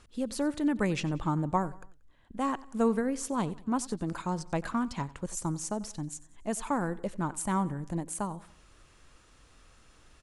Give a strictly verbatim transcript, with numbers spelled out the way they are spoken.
He observed an abrasion upon the bark. That, though very slight, must have been caused by contact with some substance, as hard, if not sounder, than itself.